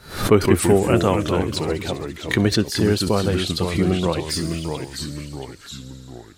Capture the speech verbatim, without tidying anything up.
both before and after its breakup, committed serious violations of human rights.